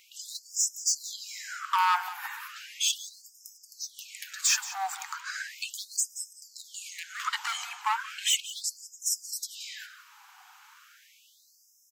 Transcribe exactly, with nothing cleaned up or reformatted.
Этот шиповник. Это липа.